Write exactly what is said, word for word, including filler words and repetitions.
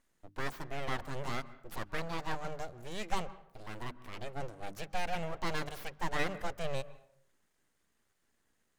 ಉಪವಾಸ ಮಾಡ್ತಂದ್ರೆ ಜಪಾನ್ಯಾಗ ಒಂದು ವೀಗನ್ ಇಲ್ಲಾಂದ್ರೆ ಕಡೆಗೊಂದು ವೆಜಿಟೇರಿಯನ್ ಊಟನಾದ್ರೂ ಸಿಗ್ತದ ಅನ್ಕೋತೀನಿ.